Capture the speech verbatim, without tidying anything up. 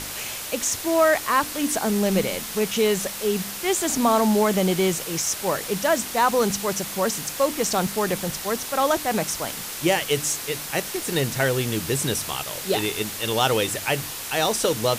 Explore Athletes Unlimited, which is a business model more than it is a sport. It does dabble in sports, of course. It's focused on four different sports, but I'll let them explain. Yeah, it's. It, I think it's an entirely new business model. Yeah. In, in, in a lot of ways. I I also love